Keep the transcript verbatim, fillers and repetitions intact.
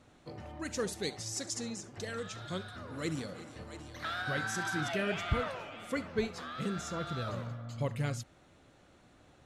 Retrospect sixties Garage Punk Radio. Great sixties Garage Punk, Freak Beat and Psychedelic. Podcast